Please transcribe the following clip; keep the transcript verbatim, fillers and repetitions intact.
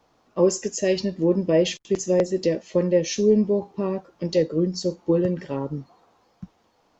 Ausgezeichnet wurden beispielsweise der von der Schulenburg-Park und der Grünzug Bullengraben.